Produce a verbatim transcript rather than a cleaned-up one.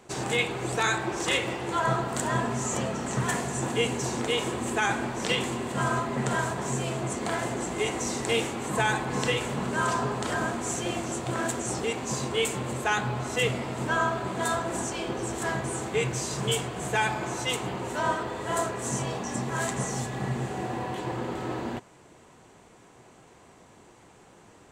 一、三、四。一、二、三、四。一、二、三、四。一、二、三、四。一、二、三、四。